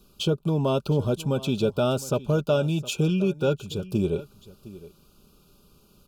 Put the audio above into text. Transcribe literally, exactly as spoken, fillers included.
શિક્ષકનું માથું હચમચી જતાં સફળતાની છેલ્લી તક જતી રહી.